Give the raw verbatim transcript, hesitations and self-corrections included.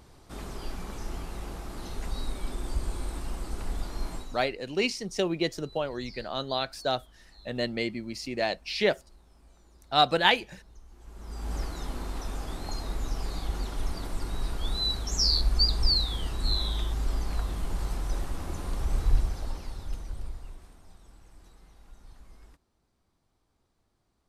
Right? At least until we get to the point where you can unlock stuff, and then maybe we see that shift. Uh, but I...